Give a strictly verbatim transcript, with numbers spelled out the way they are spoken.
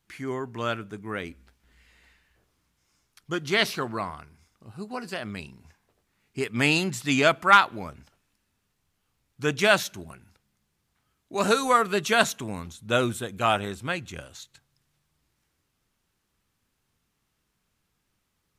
pure blood of the grape. But Jeshurun, who? What does that mean? It means the upright one, the just one. Well, who are the just ones? Those that God has made just.